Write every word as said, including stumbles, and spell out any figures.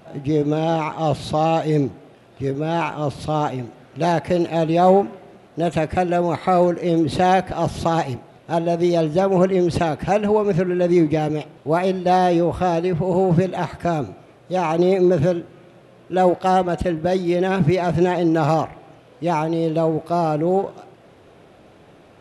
جماع الصائم جماع الصائم، لكن اليوم نتكلم حول إمساك الصائم الذي يلزمه الإمساك، هل هو مثل الذي يجامع وإلا يخالفه في الأحكام؟ يعني مثل لو قامت البينة في أثناء النهار، يعني لو قالوا